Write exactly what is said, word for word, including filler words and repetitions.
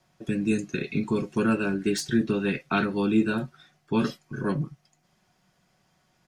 Dependiente incorporada al distrito de Argólida por Roma.